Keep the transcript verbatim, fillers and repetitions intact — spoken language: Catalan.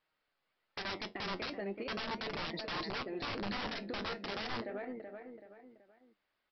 En aquest sentit, van fer diverses presentacions, malgrat dur el treball, treball, treball, treball, treball.